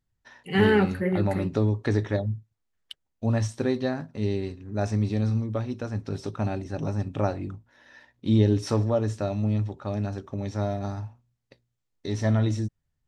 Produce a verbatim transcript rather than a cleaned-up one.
Ah, ok, Eh, al ok. momento que se crea una estrella, eh, las emisiones son muy bajitas, entonces toca analizarlas en radio. Y el software estaba muy enfocado en hacer como esa, ese análisis